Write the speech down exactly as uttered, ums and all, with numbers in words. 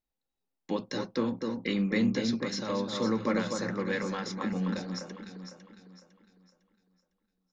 Potato e inventa su pasado solo para hacerlo ver más como un gángster.